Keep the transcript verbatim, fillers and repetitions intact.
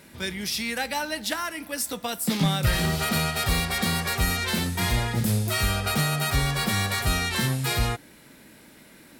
Per riuscire a galleggiare in questo pazzo mare.